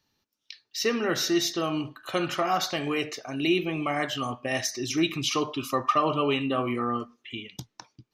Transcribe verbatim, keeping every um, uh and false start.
Similar system, contrasting with and leaving marginal at best, is reconstructed for Proto-Indo-European.